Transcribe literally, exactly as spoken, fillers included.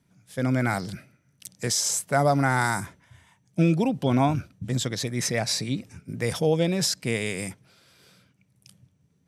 fenomenal. Estaba una, un grupo, ¿no? Pienso que se dice así, de jóvenes que